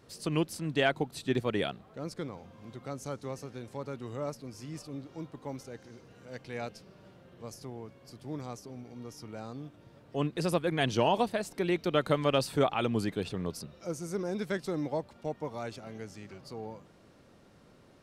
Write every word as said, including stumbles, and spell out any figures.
zu nutzen, der guckt sich die D V D an. Ganz genau. Und du kannst halt, du hast halt den Vorteil, du hörst und siehst und, und bekommst er, erklärt, was du zu tun hast, um, um das zu lernen. Und ist das auf irgendein Genre festgelegt oder können wir das für alle Musikrichtungen nutzen? Es ist im Endeffekt so im Rock-Pop-Bereich angesiedelt. So